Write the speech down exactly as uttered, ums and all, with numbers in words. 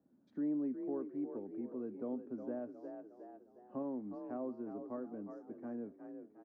extremely poor people, people that don't possess homes, houses, apartments, the kind of